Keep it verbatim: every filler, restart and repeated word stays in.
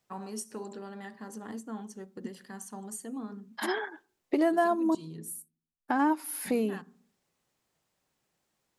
o mês todo lá na minha casa, mas não, você vai poder ficar só uma semana, Filha da cinco mãe. dias. Aff. Aí tá.